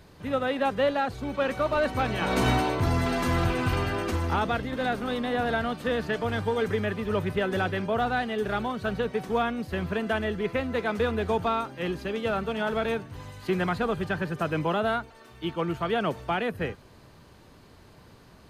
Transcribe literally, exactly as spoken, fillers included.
Partido de ida de la Supercopa de España. A partir de las nueve y media de la noche se pone en juego el primer título oficial de la temporada. En el Ramón Sánchez-Pizjuán se enfrentan el vigente campeón de Copa, el Sevilla de Antonio Álvarez, sin demasiados fichajes esta temporada, y con Luis Fabiano parece